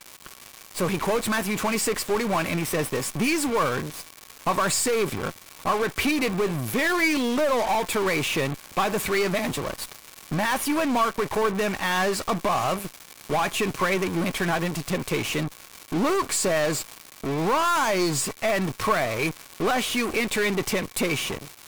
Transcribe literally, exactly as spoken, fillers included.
So he quotes Matthew twenty-six forty-one, and he says this, "These words of our Savior are repeated with very little alteration by the three evangelists. Matthew and Mark record them as above, watch and pray that you enter not into temptation. Luke says, rise and pray, lest you enter into temptation."